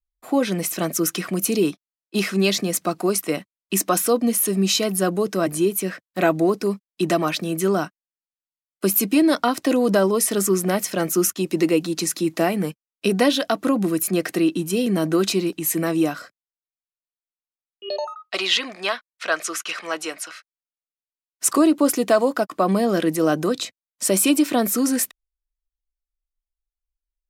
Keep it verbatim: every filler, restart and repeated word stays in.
ухоженность французских матерей, их внешнее спокойствие и способность совмещать заботу о детях, работу и домашние дела. Постепенно автору удалось разузнать французские педагогические тайны и даже опробовать некоторые идеи на дочери и сыновьях. Режим дня французских младенцев. Вскоре после того, как Памела родила дочь, соседи-французы